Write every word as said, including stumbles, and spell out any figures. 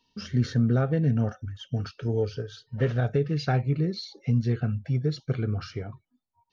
li semblaven enormes, monstruoses, verdaderes àguiles engegantides per l'emoció.